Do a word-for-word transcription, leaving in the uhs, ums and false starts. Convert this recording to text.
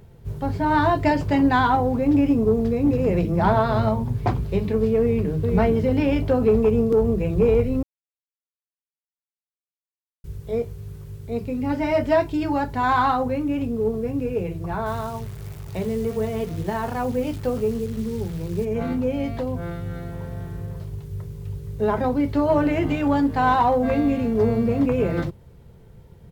Pasakastenau, gengeringung, gengeringau. Entro violino, maiseletto, gengeringgung, gengering. E e che casezza chi watau, gengeringgung, gengeringau. E nelle guerre la rauvetto, gengeringgung, gengeringhetto. La rauvetto le di wantau, gengeringgung, gengeringau.